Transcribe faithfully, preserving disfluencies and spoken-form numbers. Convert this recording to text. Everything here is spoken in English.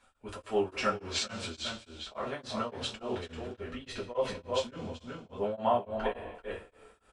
with a full return to his senses, Arlen's nose told him that the beast above him was new, although a mob pit.